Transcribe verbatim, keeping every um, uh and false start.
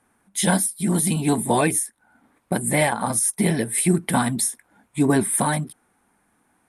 just using your voice, but there are still a few times you will find